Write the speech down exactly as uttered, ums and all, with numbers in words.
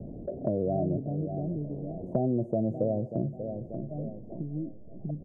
Yani sen mi seni seversin?